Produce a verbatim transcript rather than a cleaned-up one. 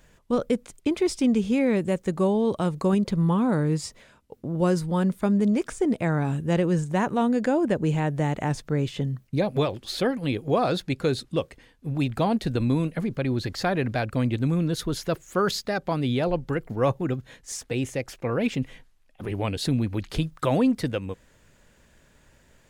Well, it's interesting to hear that the goal of going to Mars was one from the Nixon era, that it was that long ago that we had that aspiration. Yeah, well, certainly it was, because, look, we'd gone to the moon. Everybody was excited about going to the moon. This was the first step on the yellow brick road of space exploration. Everyone assumed we would keep going to the moon.